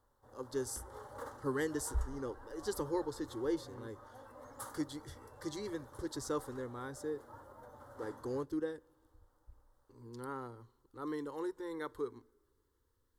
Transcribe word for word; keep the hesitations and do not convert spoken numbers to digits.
of just horrendous, you know, it's just a horrible situation. Like, could you could you even put yourself in their mindset, like going through that? Nah, I mean the only thing I put